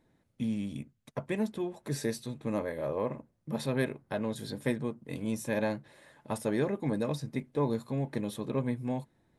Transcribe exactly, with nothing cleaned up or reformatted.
Y apenas tú busques esto en tu navegador, vas a ver anuncios en Facebook, en Instagram, hasta videos recomendados en TikTok. Es como que nosotros mismos